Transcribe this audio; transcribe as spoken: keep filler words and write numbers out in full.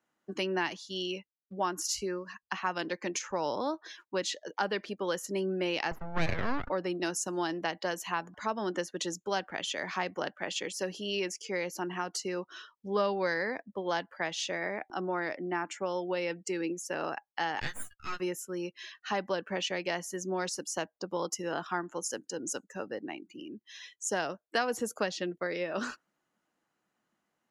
something that he wants to have under control, which other people listening may as rare, or they know someone that does have the problem with this, which is blood pressure, high blood pressure. So he is curious on how to lower blood pressure, a more natural way of doing so. Uh, obviously, high blood pressure, I guess, is more susceptible to the harmful symptoms of COVID nineteen. So that was his question for you.